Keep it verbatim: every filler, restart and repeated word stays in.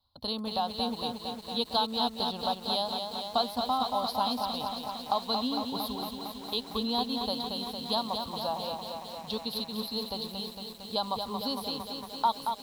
خطرے میں ڈالتے ہوئے یہ کامیاب تجربہ کیا۔ فلسفہ اور سائنس میں اولین اصول ایک بنیادی تجویز یا مفروضہ ہے جو کسی دوسرے تجویز یا مفروضے سے